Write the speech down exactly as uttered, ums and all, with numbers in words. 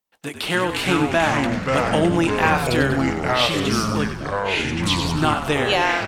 that Carol came back, but only after she was like she was not there. Yeah.